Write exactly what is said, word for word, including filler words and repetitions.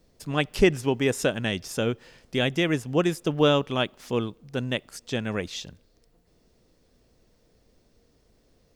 My kids will be a certain age. So the idea is, what is the world like for the next generation?